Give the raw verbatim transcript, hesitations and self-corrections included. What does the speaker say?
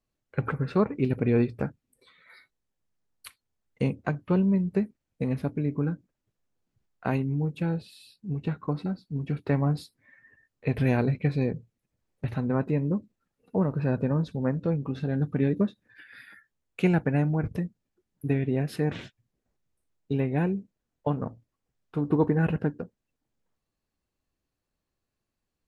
el profesor y la periodista. Eh, actualmente, en esa película, hay muchas, muchas cosas, muchos temas eh, reales que se están debatiendo, o bueno, que se debatieron en su momento, incluso en los periódicos, que la pena de muerte debería ser legal o no. ¿Tú, tú qué opinas al respecto?